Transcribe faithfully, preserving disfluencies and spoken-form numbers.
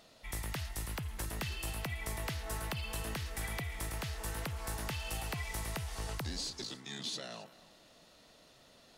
This is a new sound.